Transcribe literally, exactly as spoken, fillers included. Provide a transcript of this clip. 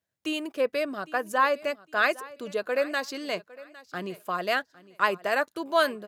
तीन खेपे म्हाका जाय तें कांयच तुजेकडेन नाशिल्लें, आनी फाल्यां आयताराक तूं बंद.